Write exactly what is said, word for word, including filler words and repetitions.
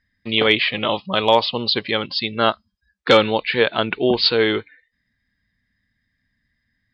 continuation of my last one, so if you haven't seen that, go and watch it. And also